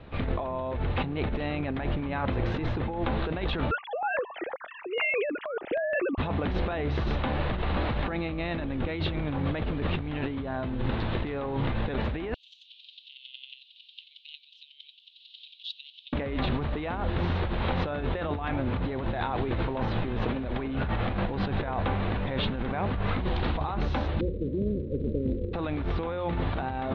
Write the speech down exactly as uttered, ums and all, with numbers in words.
of connecting and making the arts accessible. The nature of public space, bringing in and engaging and making the community um, feel that it's theirs. Engage with the arts. So that alignment, yeah, with the Art Week philosophy was something that we also felt passionate about. For us, this event is about tilling the soil. Uh,